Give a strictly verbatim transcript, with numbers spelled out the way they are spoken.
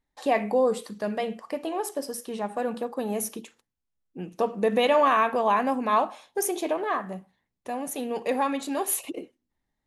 que é gosto também, porque tem umas pessoas que já foram, que eu conheço, que, tipo, to- beberam a água lá normal, não sentiram nada. Então, assim, não- eu realmente não sei.